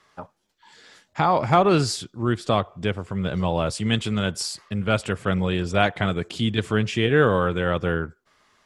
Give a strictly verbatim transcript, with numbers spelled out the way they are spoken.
How how does Roofstock differ from the M L S? You mentioned that it's investor friendly. Is that kind of the key differentiator, or are there other